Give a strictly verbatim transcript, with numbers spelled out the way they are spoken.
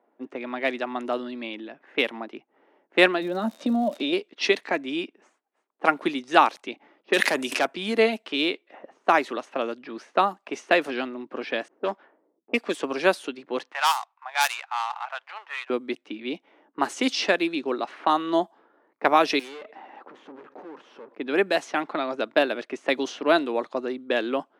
che magari ti ha mandato un'email, fermati. Fermati un attimo e cerca di tranquillizzarti, cerca di capire che stai sulla strada giusta, che stai facendo un processo, e questo processo ti porterà magari a, a raggiungere i tuoi obiettivi, ma se ci arrivi con l'affanno, capace che questo percorso, che dovrebbe essere anche una cosa bella perché stai costruendo qualcosa di bello,